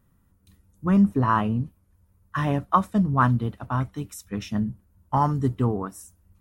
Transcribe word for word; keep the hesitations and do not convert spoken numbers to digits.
When flying, I have often wondered about the expression "on the doors".